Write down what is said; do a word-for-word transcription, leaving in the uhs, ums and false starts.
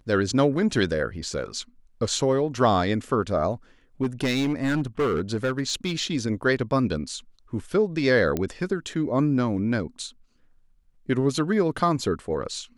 There is no winter there, he says. A soil dry and fertile, with game and birds of every species in great abundance, who filled the air with hitherto unknown notes. It was a real concert for us,